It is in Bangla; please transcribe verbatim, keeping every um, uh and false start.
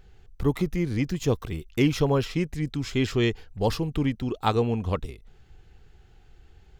প্রকৃতির ঋতুচক্রে এই সময় শীত ঋতু শেষ হয়ে বসন্ত ঋতুর আগমন ঘটে